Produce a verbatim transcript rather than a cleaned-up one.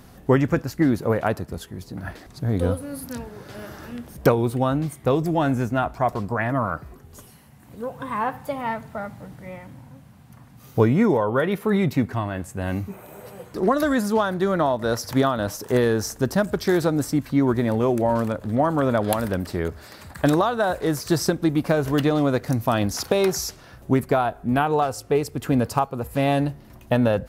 Where'd you put the screws? Oh wait, I took those screws, didn't I? So here you those go. Ones, no, uh, those ones? Those ones is not proper grammar. You don't have to have proper grammar. Well, you are ready for YouTube comments then. One of the reasons why I'm doing all this, to be honest, is the temperatures on the C P U were getting a little warmer than, warmer than I wanted them to. And a lot of that is just simply because we're dealing with a confined space. We've got not a lot of space between the top of the fan and the